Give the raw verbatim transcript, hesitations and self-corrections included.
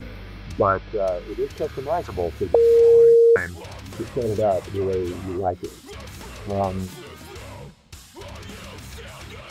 but uh, it is customizable to to set it up the way you like it. Um,